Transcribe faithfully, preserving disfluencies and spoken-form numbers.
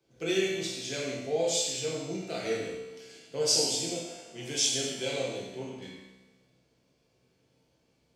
empregos, que geram impostos, que geram muita renda. Então essa usina, o investimento dela é em torno de